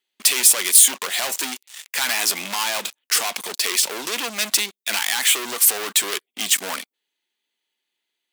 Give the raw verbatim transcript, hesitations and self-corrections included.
tastes like it's super healthy, kind of has a mild tropical taste, a little minty, and I actually look forward to it each morning.